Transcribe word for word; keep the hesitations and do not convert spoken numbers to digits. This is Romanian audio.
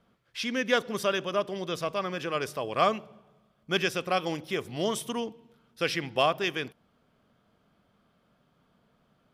Și imediat cum s-a lepădat omul de Satană, merge la restaurant, merge să tragă un chef monstru, să-și îmbată eventual